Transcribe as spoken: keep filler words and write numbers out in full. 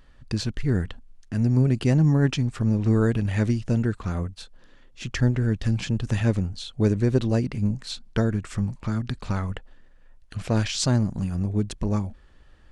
disappeared, and the moon again emerging from the lurid and heavy thunderclouds, she turned her attention to the heavens, where the vivid lightnings darted from cloud to cloud and flashed silently on the woods below.